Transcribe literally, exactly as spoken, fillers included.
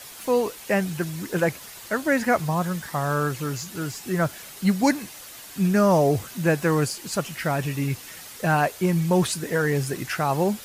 full, and the like everybody's got modern cars. There's there's you know you wouldn't know that there was such a tragedy uh, in most of the areas that you travel.